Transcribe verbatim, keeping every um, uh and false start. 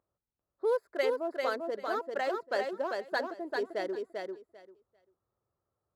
Who's craze sponsor గా praise purse గా సంతకం చేశారు.